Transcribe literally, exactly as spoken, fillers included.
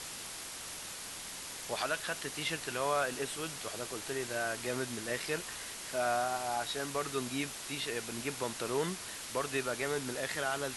وحضرتك خدت التيشيرت اللي هو الاسود، وحضرتك قلت لي ده جامد من الاخر، فعشان برضو نجيب تيش بنجيب بنطلون برضو يبقى جامد من الاخر على